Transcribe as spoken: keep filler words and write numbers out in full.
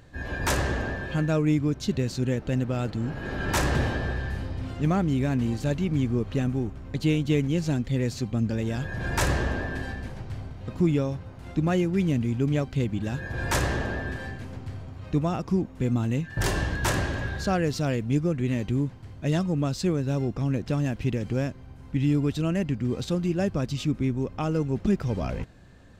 ဟန်တာရီကိုချစ်တယ်ဆိုတဲ့တန်တပါသူမြမမီကနေဇာတိမီကိုပြန်ဖို့အကြိမ်အကျယ်ညှဉ်းဆန်ခဲ့တဲ့စူပန်ကလျာအခုရောသူမရဲ့ဝိညာဉ်တွေလွတ်မြောက်ခဲ့ပြီလားသူမအခုဘယ်မှာလဲစရဲစရဲမိကွန်းတွေနဲ့အတူအရန်ကုန်မှာစိတ်ဝင်စားဖို့ကောင်းတဲ့အကြောင်းအရာဖြစ်တဲ့အတွက်ဗီဒီယိုကိုကျွန်တော်နဲ့အတူတူအဆုံးထိလိုက်ပါကြည့်ရှုပေးဖို့အားလုံးကိုဖိတ်ခေါ်ပါရစေ